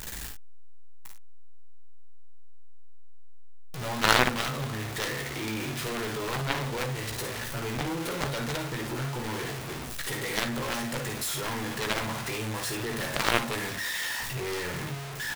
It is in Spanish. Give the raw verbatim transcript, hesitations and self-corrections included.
No, nada, hermano, este, y sobre todo, no, pues, este, a mí me gustan bastante las películas como que, que tengan toda esta tensión, este dramatismo, así que te atrapen. Eh,